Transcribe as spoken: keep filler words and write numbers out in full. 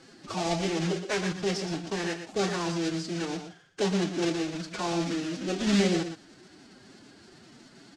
called, you know, every place on the planet, courthouses, you know, government buildings, colleges, but even